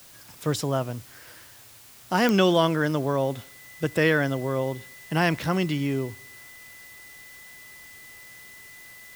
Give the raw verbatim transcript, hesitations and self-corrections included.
Verse eleven, I am no longer in the world, but they are in the world, and I am coming to you.